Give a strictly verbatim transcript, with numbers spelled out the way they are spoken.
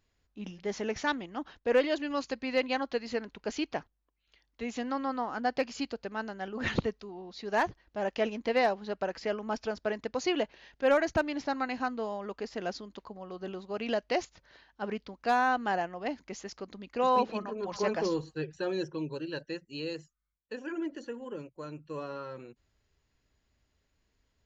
y des el examen, ¿no? Pero ellos mismos te piden, ya no te dicen en tu casita. Te dicen, no, no, no, andate aquícito, te mandan al lugar de tu ciudad para que alguien te vea, o sea, para que sea lo más transparente posible. Pero ahora también están manejando lo que es el asunto como lo de los gorila test, abrir tu cámara, ¿no ves? Que estés con tu micrófono, por si acaso. Unos cuantos exámenes con gorila test y es, es realmente seguro en cuanto a